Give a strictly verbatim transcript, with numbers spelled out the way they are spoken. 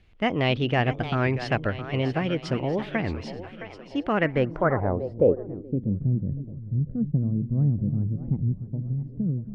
That night he got up a fine supper and invited some old friends. He bought a big porterhouse steak, chicken tender, and personally broiled it on his patent stove.